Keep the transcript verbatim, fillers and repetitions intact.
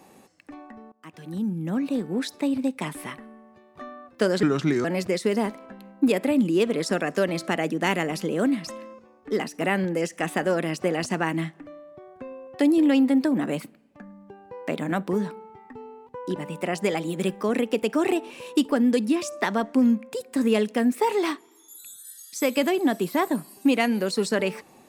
A Toñín no le gusta ir de caza. Todos los leones de su edad ya traen liebres o ratones para ayudar a las leonas, las grandes cazadoras de la sabana. Toñín lo intentó una vez, pero no pudo. Iba detrás de la liebre, corre que te corre, y cuando ya estaba a puntito de alcanzarla, se quedó hipnotizado, mirando sus orejas.